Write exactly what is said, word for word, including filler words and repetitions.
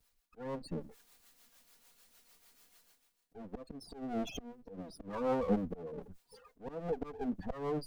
Granted, a reconciliation that is null and void, one that impels